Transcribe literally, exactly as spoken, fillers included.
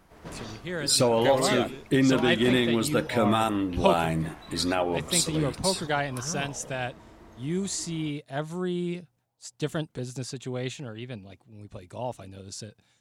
So, you hear it, so a lot of, in the so beginning was the command line is now obsolete. I think that you're a poker guy in the oh. sense that you see every different business situation, or even like when we play golf, I notice it.